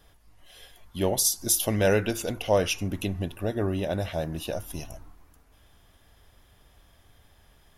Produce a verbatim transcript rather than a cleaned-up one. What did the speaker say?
Joss ist von Meredith enttäuscht und beginnt mit Gregory eine heimliche Affäre.